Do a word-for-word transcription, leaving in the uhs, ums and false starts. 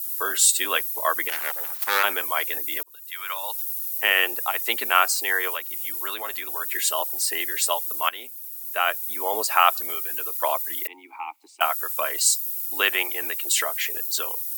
first too. Like, are we going to have enough time? Am I going to be able to do it all? And I think in that scenario, like if you really want to do the work yourself and save yourself the money, that you almost have to move into the property and you have to sacrifice living in the construction zone.